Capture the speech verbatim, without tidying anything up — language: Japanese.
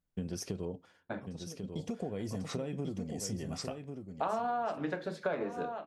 言うんですけど、はい、私のいとこが以前フライブルグに住んでいました。ああ、めちゃくちゃ近いです。